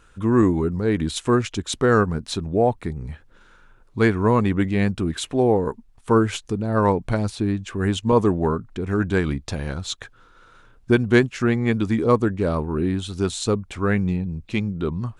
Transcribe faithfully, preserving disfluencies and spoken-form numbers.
grew and made his first experiments in walking. Later on he began to explore, first the narrow passage where his mother worked at her daily task, then venturing into the other galleries of this subterranean kingdom,